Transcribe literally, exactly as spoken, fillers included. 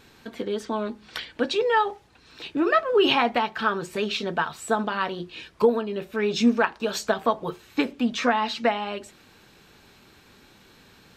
to this one. But you know, remember we had that conversation about somebody going in the fridge, you wrap your stuff up with fifty trash bags.